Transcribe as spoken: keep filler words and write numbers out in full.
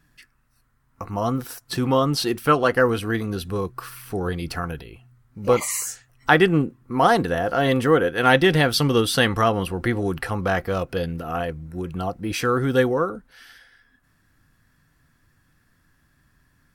a month, two months. It felt like I was reading this book for an eternity. But yes. I didn't mind that. I enjoyed it. And I did have some of those same problems where people would come back up and I would not be sure who they were.